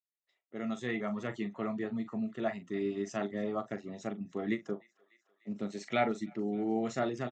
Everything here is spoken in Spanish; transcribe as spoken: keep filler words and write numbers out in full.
Pero no sé, digamos, aquí en Colombia es muy común que la gente salga de vacaciones a algún pueblito. Entonces, claro, si tú sales a